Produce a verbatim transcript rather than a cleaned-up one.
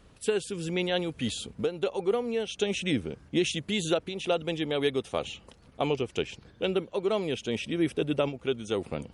sukcesy w zmienianiu PiSu. Będę ogromnie szczęśliwy, jeśli PiS za pięć lat będzie miał jego twarz, a może wcześniej. Będę ogromnie szczęśliwy i wtedy dam mu kredyt zaufania.